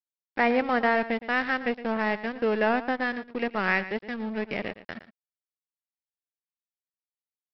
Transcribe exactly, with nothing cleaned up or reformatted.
و یه مادر و پسر هم به شوهرجان دلار دادن و پول با ارزشمون رو گرفتن.